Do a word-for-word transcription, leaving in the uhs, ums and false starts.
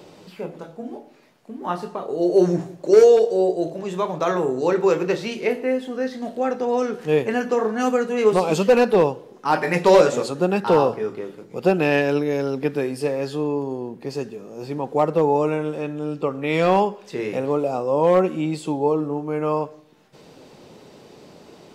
Hijo de puta, ¿cómo, cómo hace para... O, o buscó, o, o cómo hizo para contar los goles? Porque de repente sí, este es su décimo cuarto gol sí. en el torneo, pero tú digo... No, sí. eso tenés todo. Ah, tenés todo eso. Eso tenés todo. Ah, okay, okay, okay, okay. Vos tenés el, el que te dice es su, qué sé yo, décimo cuarto gol en, en el torneo, sí. el goleador y su gol número